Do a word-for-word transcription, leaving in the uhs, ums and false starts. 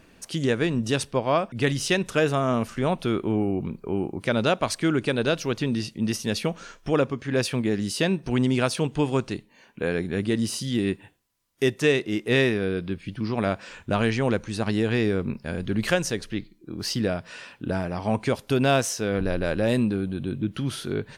qu'il y avait une diaspora galicienne très influente au, au, au Canada, parce que le Canada a toujours été une, une destination pour la population galicienne, pour une immigration de pauvreté. La, la Galicie est, était et est euh, depuis toujours la, la région la plus arriérée euh, de l'Ukraine. Ça explique aussi la, la, la rancœur tenace, la, la, la haine de, de, de, de tous euh,